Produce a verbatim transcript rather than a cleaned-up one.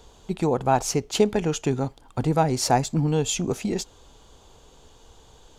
Det gjort var et sæt cembalo-stykker, og det var i seksten syvogfirs.